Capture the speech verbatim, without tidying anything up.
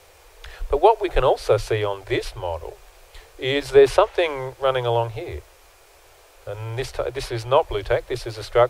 But what we can also see on this model is there's something running along here. And this, this is not BlueTAC, this is a struct